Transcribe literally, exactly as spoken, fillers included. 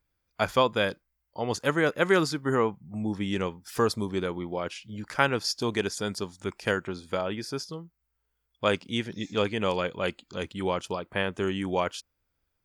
I felt that almost every every other superhero movie, you know, first movie that we watched, you kind of still get a sense of the character's value system. Like even like you know, like like like you watch Black Panther, you watch